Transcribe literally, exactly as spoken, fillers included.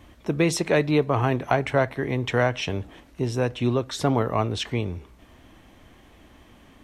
The basic idea behind eye tracker interaction is that you look somewhere on the screen.